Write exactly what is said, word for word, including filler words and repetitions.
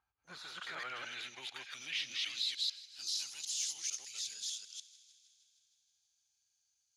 This is covered on his book of permission release and several shorter pieces.